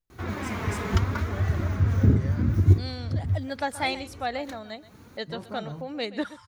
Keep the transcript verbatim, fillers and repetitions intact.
Hum, não tá saindo spoiler não, né? Eu tô ficando com medo.